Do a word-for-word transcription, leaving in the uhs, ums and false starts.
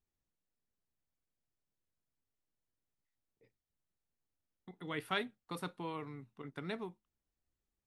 Wi-Fi, cosas por, por internet, po.